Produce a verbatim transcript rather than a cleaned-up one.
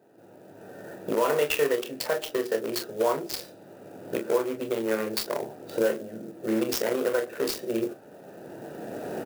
You want to make sure that you touch this at least once before you begin your install, so that you release any electricity